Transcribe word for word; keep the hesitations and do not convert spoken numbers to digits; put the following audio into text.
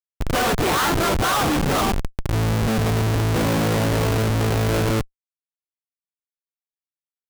Teatro Cómico.